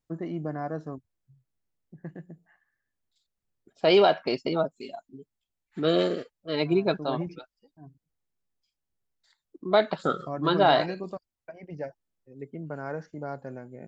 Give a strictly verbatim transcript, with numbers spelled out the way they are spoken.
बोलते ई बनारस हो। सही बात कही, सही बात कही आपने। मैं एग्री हाँ तो करता हूँ वही आपकी चीज बात से। है ना। बट हाँ, और देखो मजा आएगा। जाने को तो कहीं भी जा सकते हैं, लेकिन बनारस की बात अलग है।